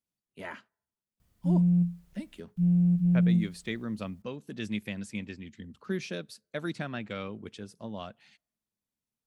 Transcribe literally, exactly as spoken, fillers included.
Yeah. Oh, thank you. Pepe, you have staterooms on both the Disney Fantasy and Disney Dreams cruise ships. Every time I go, which is a lot,